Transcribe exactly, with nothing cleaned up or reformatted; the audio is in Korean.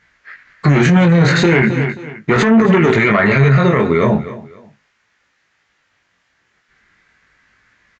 그 요즘에는 사실 여성분들도 되게 많이 하긴 하더라고요.